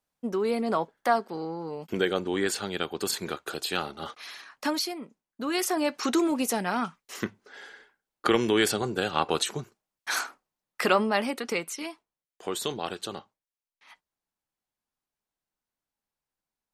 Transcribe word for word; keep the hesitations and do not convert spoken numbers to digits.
노예는 없다고. 내가 노예상이라고도 생각하지 않아. 당신 노예상의 부두목이잖아. 그럼 노예상은 내 아버지군. 그런 말 해도 되지? 벌써 말했잖아.